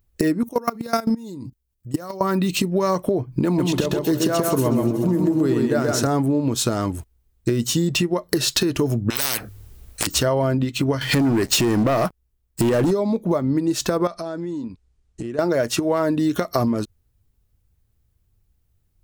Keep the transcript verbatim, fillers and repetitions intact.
Ebikolwa bya Amin byawandiikibwako ne mu kitabo ekyafuluma mu lukumi mu lwenda nsanvu mu musanvu ekiyitibwa A State of Blood ekyawandiikibwa Henry Chemba eyali omu ku baminisita ba Amin era nga yakiwandiika amazu